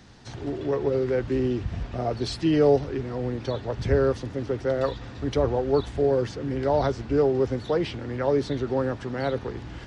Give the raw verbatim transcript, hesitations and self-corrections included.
Whether that be uh, the steel, you know, when you talk about tariffs and things like that, when you talk about workforce, I mean, it all has to deal with inflation. I mean, all these things are going up dramatically.